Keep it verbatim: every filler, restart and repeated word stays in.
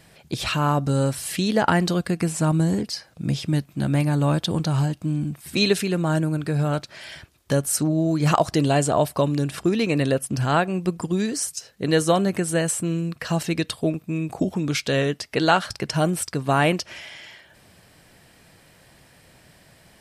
Ich habe viele Eindrücke gesammelt, mich mit einer Menge Leute unterhalten, viele, viele Meinungen gehört. Dazu ja auch den leise aufkommenden Frühling in den letzten Tagen begrüßt, in der Sonne gesessen, Kaffee getrunken, Kuchen bestellt, gelacht, getanzt, geweint.